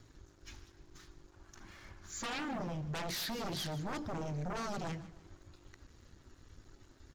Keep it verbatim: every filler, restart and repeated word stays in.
Самые большие животные в мире.